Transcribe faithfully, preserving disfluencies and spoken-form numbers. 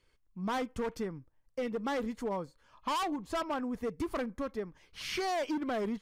my totem and my rituals? How would someone with a different totem share in my rituals?